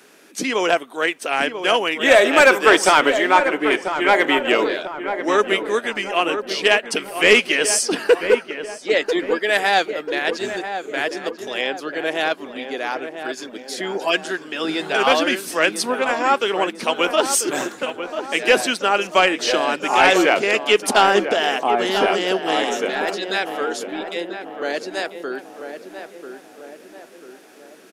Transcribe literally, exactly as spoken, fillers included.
Tebow would have a great time Tebow knowing. Yeah, you might have a great time, but you're not going to be. You're not going to be in yoga. We're be, we're going to be on a jet to Vegas. Vegas. Yeah, dude, we're going to have. Imagine the imagine the plans we're going to have when we get out of prison with two hundred million dollars. Imagine how many friends we're going to have. They're going to want to come with us. And guess who's not invited, Sean? The guy who can't give time back. Imagine that first weekend. Imagine that first. Imagine that first.